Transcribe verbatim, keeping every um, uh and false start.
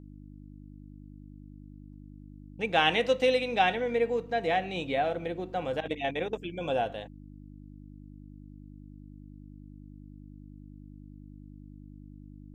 नहीं, गाने तो थे लेकिन गाने में मेरे को उतना ध्यान नहीं गया और मेरे को उतना मजा भी नहीं आया। मेरे को तो फिल्म में मजा आता है।